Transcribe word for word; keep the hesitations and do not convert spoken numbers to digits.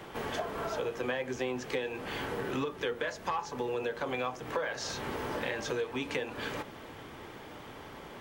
so that the magazines can look their best possible when they're coming off the press, and so that we can